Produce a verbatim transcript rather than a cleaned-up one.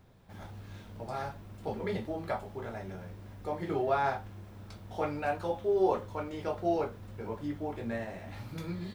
เพราะว่าผมก็ไม่เห็นผู้กำกับเขาพูดอะไรเลยก็ไม่รู้ว่าคนนั้นเขาพูดคนนี้เขาพูดหรือว่าพี่พูดกันแน่